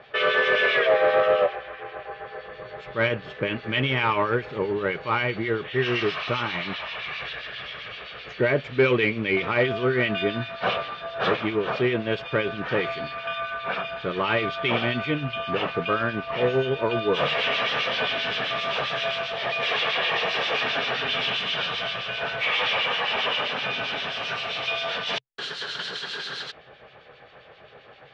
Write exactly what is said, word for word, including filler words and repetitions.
Brad spent many hours over a five-year period of time scratch building the Heisler engine that you will see in this presentation. It's a live steam engine built to burn coal or wood.